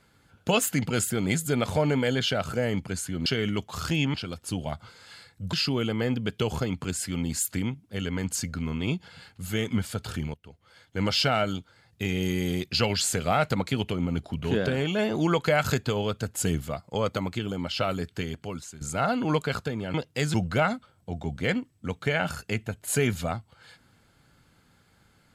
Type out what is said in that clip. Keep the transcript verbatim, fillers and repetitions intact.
פוסט-אימפרסיוניסט, זה נכון הם אלה שאחרי האימפרסיוניסט, שלוקחים של הצורה. שהוא אלמנט בתוך האימפרסיוניסטים, אלמנט סגנוני, ומפתחים אותו. למשל, אה, ז'ורג' סרה, אתה מכיר אותו עם הנקודות כן. האלה, הוא לוקח את תיאוריית הצבע. או אתה מכיר למשל את אה, פול סזן, הוא לוקח את העניין. איזה גוגה או גוגן לוקח את הצבע,